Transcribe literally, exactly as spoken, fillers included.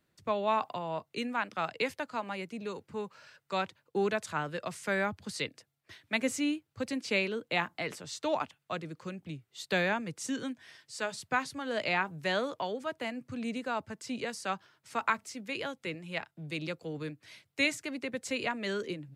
borgere og indvandrere og efterkommere, ja, de lå på godt otteogtredive og fyrre procent. Man kan sige, at potentialet er altså stort, og det vil kun blive større med tiden. Så spørgsmålet er, hvad og hvordan politikere og partier så får aktiveret den her vælgergruppe. Det skal vi debattere med en